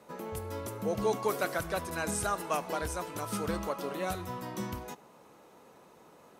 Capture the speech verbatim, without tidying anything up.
Okokota katikati na zamba par exemple na forêt équatoriale